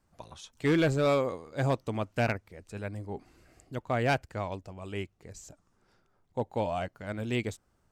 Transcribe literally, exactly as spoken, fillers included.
palossa? Kyllä se on ehdottoman tärkeää, sillä niin kuin joka jätkä on oltava liikkeessä koko aika ja ne liikes